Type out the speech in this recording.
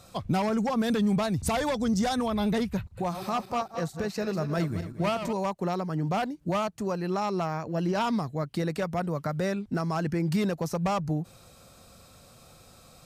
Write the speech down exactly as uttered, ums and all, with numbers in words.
na walikuwa wameenda nyumbani. Sasa hivi wako njiani wanahangaika. Kwa hapa especially la Maiwe, watu hawakulala manyumbani, watu walilala waliama wakielekea pande wa Kabel na mahali pengine kwa sababu